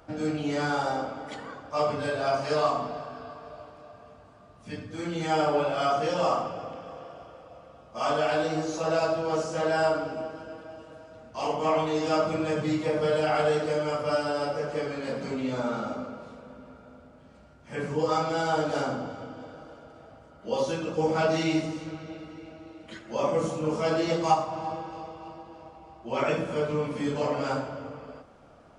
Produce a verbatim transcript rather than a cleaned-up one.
الدنيا قبل الآخرة، في الدنيا والآخرة. قال عليه الصلاة والسلام: أربع إذا كن فيك فلا عليك ما فاتك من الدنيا: حفظ أمانة، وصدق حديث، وحسن خليقة، وعفة في طعمة.